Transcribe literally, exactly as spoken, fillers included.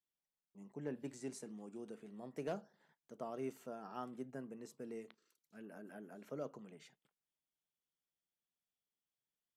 من كل البيكسلز الموجودة في المنطقة. ده تعريف عام جدا بالنسبة للفلو اكوميليشن.